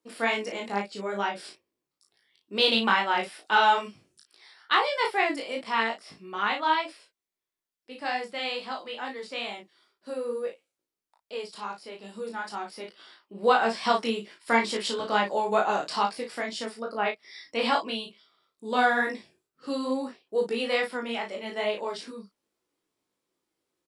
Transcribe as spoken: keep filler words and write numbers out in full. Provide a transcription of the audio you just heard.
friend impact your life? Meaning my life. Um, I think that friends impact my life because they help me understand who is toxic and who's not toxic, what a healthy friendship should look like, or what a toxic friendship look like. They help me learn who will be there for me at the end of the day, or who